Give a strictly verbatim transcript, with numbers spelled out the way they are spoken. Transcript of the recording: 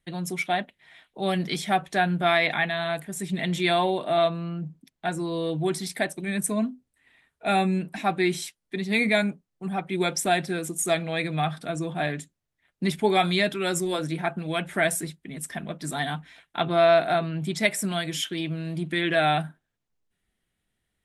und so schreibt. Und ich habe dann bei einer christlichen N G O, ähm, also Wohltätigkeitsorganisation, ähm, habe ich, bin ich hingegangen und habe die Webseite sozusagen neu gemacht. Also halt nicht programmiert oder so. Also die hatten WordPress. Ich bin jetzt kein Webdesigner, aber ähm, die Texte neu geschrieben, die Bilder